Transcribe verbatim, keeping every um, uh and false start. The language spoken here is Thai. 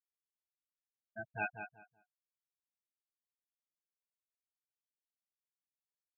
นะครับ